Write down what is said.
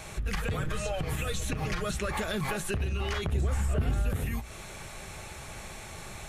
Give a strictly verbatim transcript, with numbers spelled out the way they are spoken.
Wipe them all. Flights to the west like I invested in the Lakers.